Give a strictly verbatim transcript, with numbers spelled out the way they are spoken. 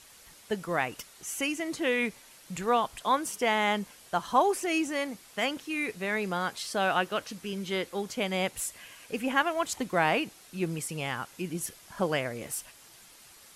The Great. Season two dropped on Stan. The whole season. Thank you very much. So I got to binge it, all ten eps. If you haven't watched The Great, you're missing out. It is hilarious.